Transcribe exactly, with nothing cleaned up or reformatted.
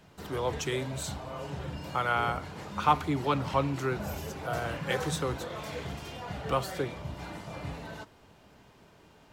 We love James, and a happy one hundredth uh, episode birthday.